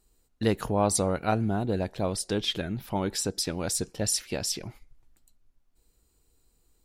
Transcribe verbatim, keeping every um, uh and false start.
Les croiseurs allemands de la classe Deutschland font exception à cette classification.